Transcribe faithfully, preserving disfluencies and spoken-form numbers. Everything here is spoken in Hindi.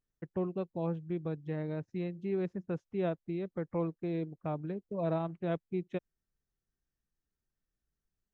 पेट्रोल का कॉस्ट भी बच जाएगा। सीएनजी वैसे सस्ती आती है पेट्रोल के मुकाबले, तो आराम से आपकी च-